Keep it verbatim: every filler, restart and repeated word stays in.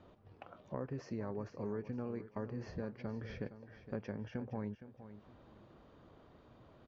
Artesia was originally Artesia Junction, a junction point.